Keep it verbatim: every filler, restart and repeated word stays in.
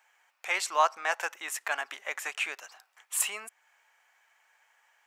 page load method is gonna be executed. Since